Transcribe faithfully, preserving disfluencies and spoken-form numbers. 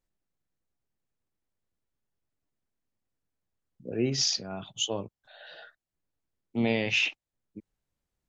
باريس يا خسارة. ماشي.